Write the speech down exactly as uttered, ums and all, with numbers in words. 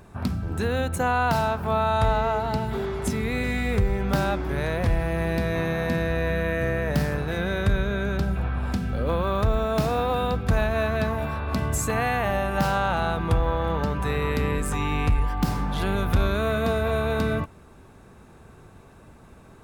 De ta voix, tu m'appelles. Oh Père, c'est là mon désir. Je veux